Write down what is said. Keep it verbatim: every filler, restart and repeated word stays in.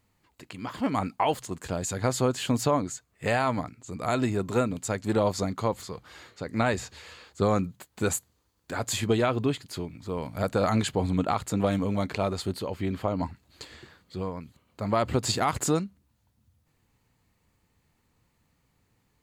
Diggi, mach mir mal einen Auftritt, klar. Ich sag, hast du heute schon Songs? Ja, Mann, sind alle hier drin und zeigt wieder auf seinen Kopf. So. Ich sag, nice. So, und das der hat sich über Jahre durchgezogen. So, er hat da angesprochen, so mit achtzehn war ihm irgendwann klar, das willst du auf jeden Fall machen. So, und dann war er plötzlich achtzehn.